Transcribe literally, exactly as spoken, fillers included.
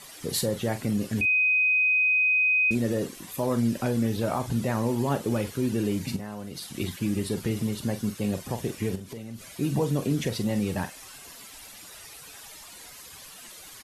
that Sir Jack and, and you know, the foreign owners are up and down all right the way through the leagues now, and it's, it's viewed as a business-making thing, a profit-driven thing, and he was not interested in any of that.